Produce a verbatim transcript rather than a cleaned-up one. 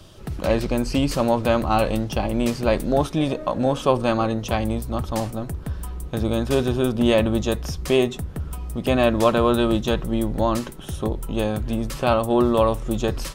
As you can see, some of them are in Chinese, like mostly most of them are in Chinese, not some of them. As you can see, this is the add widgets page. We can add whatever the widget we want. So yeah, these are a whole lot of widgets.